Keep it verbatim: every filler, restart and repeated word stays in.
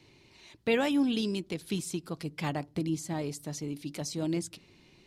Pero hay un límite físico que caracteriza a estas edificaciones que